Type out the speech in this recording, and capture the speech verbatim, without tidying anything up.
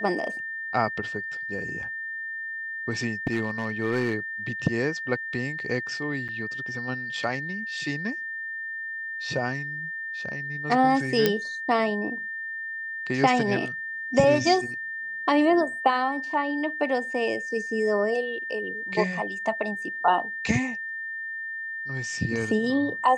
bandas. Ah, perfecto, ya, ya, ya. Pues sí, te digo, no, yo de B T S, Blackpink, EXO y otros que se llaman Shiny, Shine, Shine, Shiny, no sé cómo Ah, se dice, sí, Shine. que ellos Shine. tenían, De sí, sí, ellos, sí, a mí me gustaba Shine, pero se suicidó el, el ¿qué? vocalista principal. ¿Qué? No es Sí, cierto.